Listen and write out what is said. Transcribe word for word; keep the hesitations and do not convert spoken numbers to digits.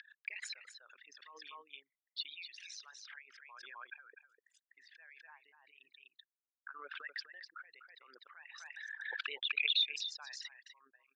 guesser of his volume, to use slang phrase by young poets, is very bad indeed, and reflects no credit on the press of the Education Society of Bombay.